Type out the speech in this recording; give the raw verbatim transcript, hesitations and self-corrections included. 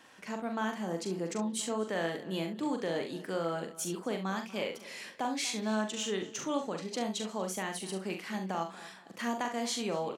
Cabramatta 的这个中秋的年度的一个集会 market， 当时呢就是出了火车站之后下去就可以看到，它大概是有